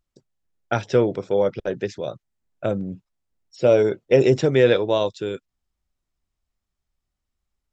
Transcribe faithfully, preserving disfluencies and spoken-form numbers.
at all before I played this one. Um, so it, it took me a little while to